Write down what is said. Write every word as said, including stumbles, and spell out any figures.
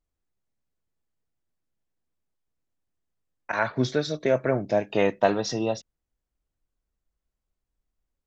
Ah, justo eso te iba a preguntar, que tal vez sería